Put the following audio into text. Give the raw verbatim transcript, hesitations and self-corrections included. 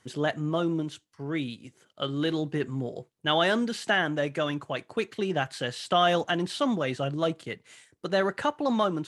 is let moments breathe a little bit more. Now, I understand they're going quite quickly. That's their style. And in some ways, I like it. But there are a couple of moments